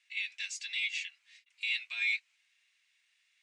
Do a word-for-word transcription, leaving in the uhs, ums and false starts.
and destination, and by